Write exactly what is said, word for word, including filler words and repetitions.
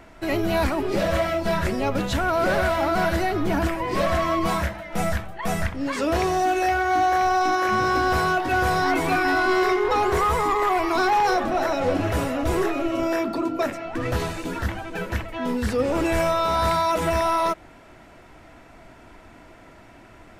የኛ ነው የኛ ብቻ የኛ ነው ዙሪያ ዳርዳም በሮና ኩርበት ዙሪያ